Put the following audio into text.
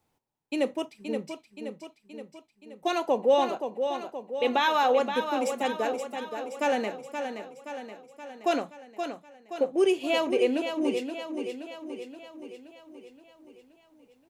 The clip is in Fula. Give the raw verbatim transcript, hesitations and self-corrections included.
ina poti ina poti ina poti ina poti kono ko gonga ko gonga be mbawa wadde police taggal kala ne kala ne kala ne kono kono ko buri hewde e nokkuji